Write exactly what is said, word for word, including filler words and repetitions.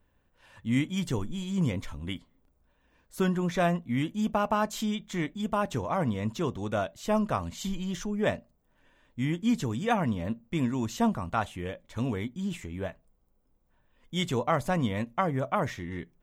于一九一一年成立。孙中山于一八八七至一八九二年就读的香港西医书院，于一九一二年并入香港大学，成为医学院。一九二三年二月二十日，